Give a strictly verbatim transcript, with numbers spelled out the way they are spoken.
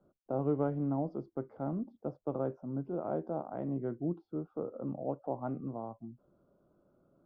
Darüber hinaus ist bekannt, dass bereits im Mittelalter einige Gutshöfe im Ort vorhanden waren.